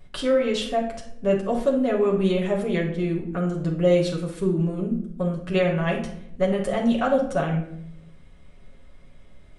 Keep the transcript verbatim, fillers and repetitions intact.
Curious fact that often there will be a heavier dew under the blaze of a full moon on a clear night than at any other time.